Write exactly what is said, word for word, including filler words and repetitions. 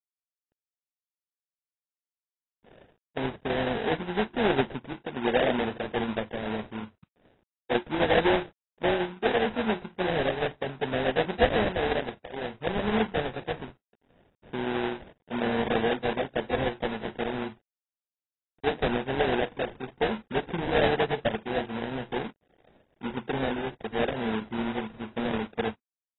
Este, el proyecto de Jesucristo liberara en el cartel de aquí. Aquí horarios, pues yo a veces me quito la verdad bastante mal. La gente no me hubiera gustado. No, no, no, no, no, saca su, como revuelta, ¿no? Tapones cuando se quieren. Yo cuando se me de las clases, de hecho no me hago ese partido al final, no sé. Y sí tengo amigos que fueron y sí identifican a los tres.